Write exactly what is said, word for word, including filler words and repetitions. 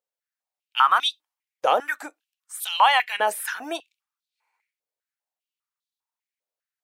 甘み、弾力、爽やかな酸味。